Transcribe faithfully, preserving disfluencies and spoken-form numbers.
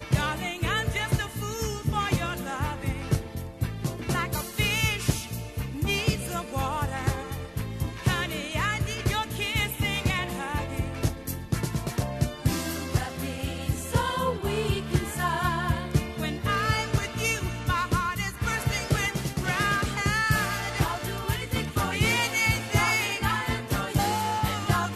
Darling, I'm just a fool for your loving. Like a fish needs the water. Honey, I need your kissing and hugging. You love me so weak inside. When I'm with you, my heart is bursting with pride. I'll do anything for you. Anything. Darling, I adore you. And I'll